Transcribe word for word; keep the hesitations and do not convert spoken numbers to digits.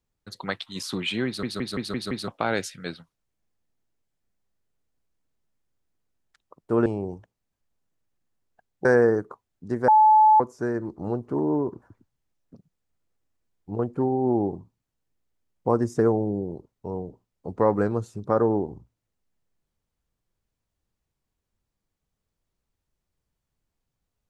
como é que surgiu, isso, isso, isso, isso, isso, isso aparece mesmo. Tô lendo. É, de verdade, pode ser muito, muito, pode ser um, um, um problema, assim, para o,